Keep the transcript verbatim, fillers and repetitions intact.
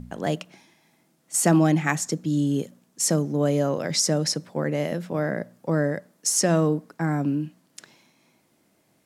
like someone has to be so loyal or so supportive or or so um,